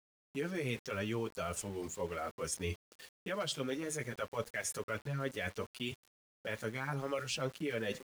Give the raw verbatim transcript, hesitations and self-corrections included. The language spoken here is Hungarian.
Jövő héttől a jóddal fogunk foglalkozni. Javaslom, hogy ezeket a podcastokat ne hagyjátok ki, mert a Gál hamarosan kijön egy